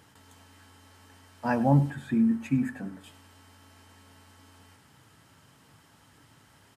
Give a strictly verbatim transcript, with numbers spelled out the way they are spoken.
I want to see the chieftains.